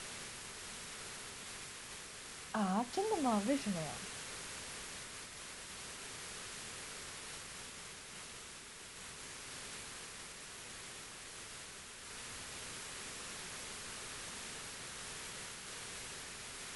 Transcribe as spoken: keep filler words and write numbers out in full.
啊，真的吗？为什么呀？